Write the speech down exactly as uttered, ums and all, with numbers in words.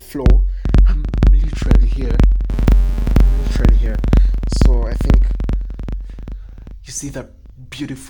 flow. I'm literally here. I'm literally here. So I think you see that beautiful